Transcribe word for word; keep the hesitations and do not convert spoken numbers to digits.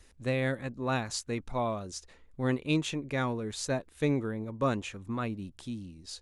There at last they paused, where an ancient Gowler sat fingering a bunch of mighty keys.